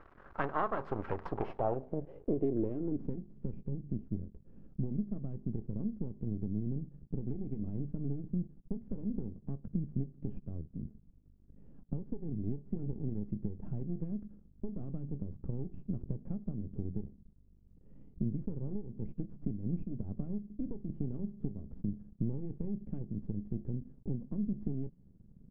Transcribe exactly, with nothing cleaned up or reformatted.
Ein Arbeitsumfeld zu gestalten, in dem Lernen selbstverständlich wird, wo Mitarbeitende Verantwortung übernehmen, Probleme gemeinsam lösen und Veränderung aktiv mitgestalten. Außerdem lehrt sie an der Universität Heidelberg und arbeitet als Coach nach der Kata-Methode. In dieser Rolle unterstützt sie Menschen dabei, über sich hinauszuwachsen, neue Fähigkeiten zu entwickeln und ambitioniert